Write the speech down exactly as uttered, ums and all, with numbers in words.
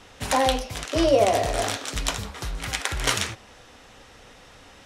Right here.